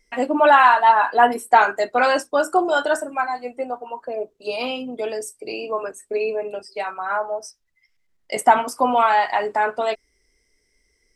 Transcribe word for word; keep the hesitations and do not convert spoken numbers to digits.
es como la, la, la distante, pero después con mis otras hermanas yo entiendo como que bien, yo le escribo, me escriben, nos llamamos, estamos como a- al tanto de